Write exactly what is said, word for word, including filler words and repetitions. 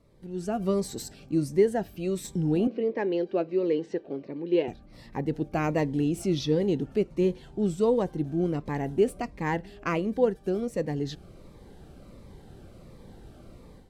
Os avanços e os desafios no enfrentamento à violência contra a mulher. A deputada Gleice Jane, do P T, usou a tribuna para destacar a importância da legislação